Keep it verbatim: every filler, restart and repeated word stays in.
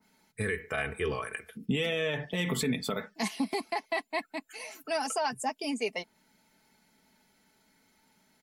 erittäin iloinen. Jee, yeah. Ei kun Sini, sori. No saat säkin siitä.